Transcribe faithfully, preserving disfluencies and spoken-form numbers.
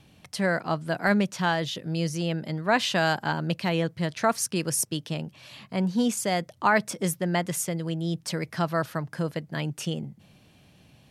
of the Hermitage Museum in Russia, uh, Mikhail Petrovsky, was speaking, and he said, art is the medicine we need to recover from COVID nineteen.